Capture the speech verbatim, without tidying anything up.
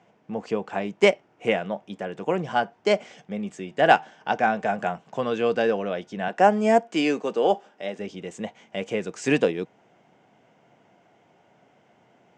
目標を書いて部屋の至る所に貼って、目についたらあかんあかんあかん、この状態で俺は生きなあかんにゃっていうことを、えー、ぜひですね、えー、継続するという